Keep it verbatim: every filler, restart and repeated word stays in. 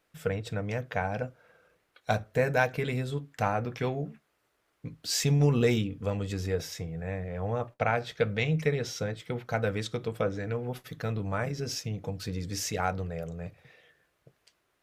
frente na minha cara até dar aquele resultado que eu simulei, vamos dizer assim, né? É uma prática bem interessante que eu, cada vez que eu tô fazendo, eu vou ficando mais assim, como se diz, viciado nela, né?